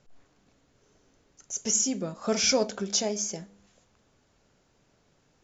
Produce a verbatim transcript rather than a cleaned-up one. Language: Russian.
спасибо хорошо отключайся